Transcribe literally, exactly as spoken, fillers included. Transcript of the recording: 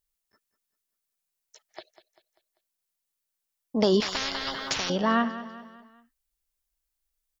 你返屋企啦